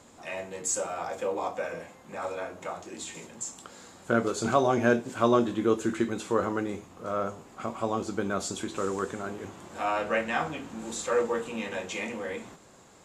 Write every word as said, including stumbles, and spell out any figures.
and it's uh, I feel a lot better now that I've gone through these treatments. Fabulous. And how long had how long did you go through treatments for? How many? Uh, how, how long has it been now since we started working on you? Uh, right now, we, we started working in uh, January.